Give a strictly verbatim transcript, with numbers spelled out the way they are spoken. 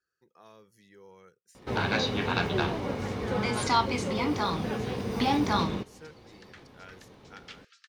of your 나가시길 바랍니다. This stop is Biangdong. Biangdong. Certainly, as uh,